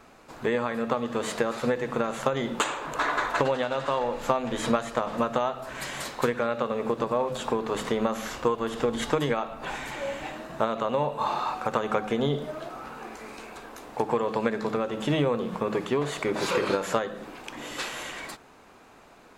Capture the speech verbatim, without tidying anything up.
礼拝の民として集めてくださり、共にあなたを賛美しました。またこれからあなたの御言葉を聞こうとしています。どうぞ一人一人があなたの語りかけに心を止めることができるように、この時を祝福してください。